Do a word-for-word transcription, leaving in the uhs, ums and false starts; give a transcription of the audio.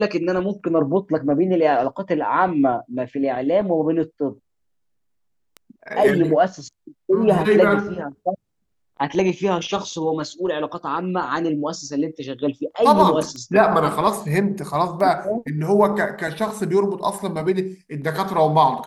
لك ان انا ممكن اربط لك ما بين العلاقات العامه ما في الاعلام وما بين الطب. اي يعني مؤسسه طبيه ازاي هتلاقي بقى؟ فيها هتلاقي فيها شخص هو مسؤول علاقات عامه عن المؤسسه اللي انت شغال فيها، اي طبعا مؤسسه. لا، ما انا خلاص فهمت خلاص بقى ان هو ك- كشخص بيربط اصلا ما بين الدكاتره وبعض،